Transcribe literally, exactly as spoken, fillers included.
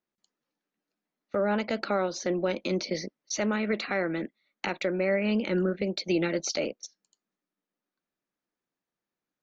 Veronica Carlson went into semi-retirement after marrying and moving to the United States.